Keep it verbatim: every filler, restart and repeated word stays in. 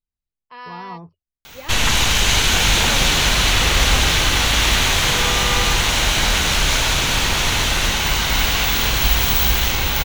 And Wow. yeah.